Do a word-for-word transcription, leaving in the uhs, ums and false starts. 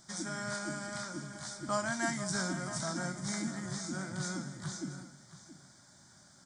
داره نیزه به تنت میریزه